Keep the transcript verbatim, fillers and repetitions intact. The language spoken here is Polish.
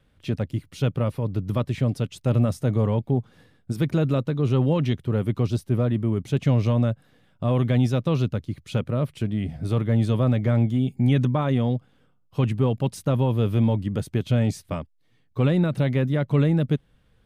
takich przepraw od dwa tysiące czternastego roku, zwykle dlatego, że łodzie, które wykorzystywali, były przeciążone, a organizatorzy takich przepraw, czyli zorganizowane gangi, nie dbają choćby o podstawowe wymogi bezpieczeństwa. Kolejna tragedia, kolejne pytanie.